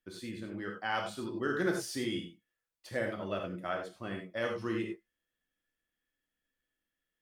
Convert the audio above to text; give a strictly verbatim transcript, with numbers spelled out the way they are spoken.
the season. We are absolutely, we're going to see ten, eleven guys playing every